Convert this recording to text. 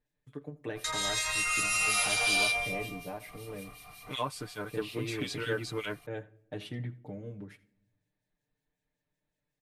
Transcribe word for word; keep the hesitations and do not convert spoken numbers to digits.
super complexo, eu acho, de que eles inventaram aquilo a série, eu acho, não lembro. Nossa senhora, que é É muito cheio, é difícil jogar cheio com de, esse boneco. é, é cheio de combos.